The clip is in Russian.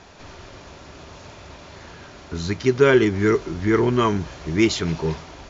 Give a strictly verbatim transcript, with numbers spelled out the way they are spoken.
Закидали верунам весенку.